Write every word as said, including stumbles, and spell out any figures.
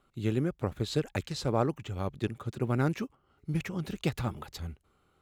ییٚلہ مےٚ پروفیسر اکہ سوالک جواب دنہٕ خٲطرٕ ونان چھ، مےٚ چھ أندرٕ کیتھام گژھان۔